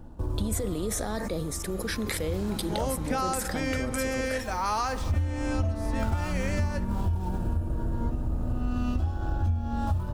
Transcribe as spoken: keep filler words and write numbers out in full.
Diese Lesart der historischen Quellen geht auf Moritz Cantor zurück.